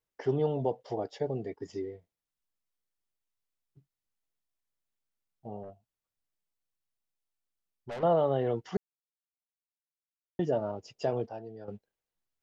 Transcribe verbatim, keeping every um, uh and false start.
금융 버프가 최고인데, 그지? 어, 너나 나나 이런 풀이잖아. 직장을 다니면